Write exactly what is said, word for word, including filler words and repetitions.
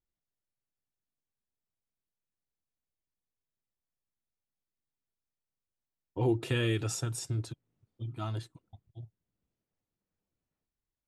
Okay, das hört sich natürlich gar nicht gut an.